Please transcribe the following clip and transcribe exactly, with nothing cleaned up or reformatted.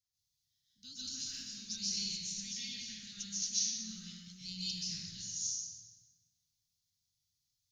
Both platforms use three different kinds of trim line in their tablets.